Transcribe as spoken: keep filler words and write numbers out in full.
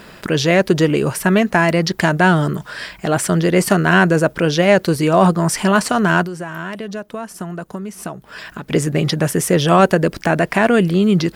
projeto de lei orçamentária de cada ano. Elas são direcionadas a projetos e órgãos relacionados à área de atuação da comissão. A presidente da C C J, a deputada Caroline de